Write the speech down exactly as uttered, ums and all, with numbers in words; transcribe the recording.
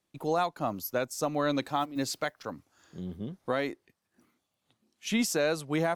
equal outcomes. That's somewhere in the communist spectrum, mm-hmm. right? She says we have